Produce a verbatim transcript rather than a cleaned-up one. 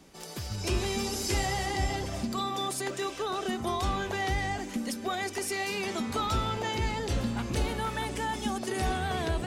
Infiel, ¿cómo se te ocurre volver después que se ha ido con él? A mí no me engañó otra vez.